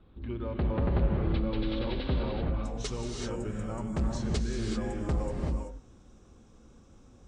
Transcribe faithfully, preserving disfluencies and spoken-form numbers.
Good up, up, low, so low, so heaven, I'm mixing it all up.